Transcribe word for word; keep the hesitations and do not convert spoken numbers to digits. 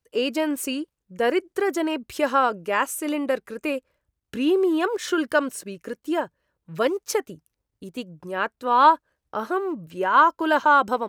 Agency दरिद्रजनेभ्यः gas cylinder कृते premium शुल्कं स्वीकृत्य वञ्चति इति ज्ञात्वा अहं व्याकुलः अभवम्।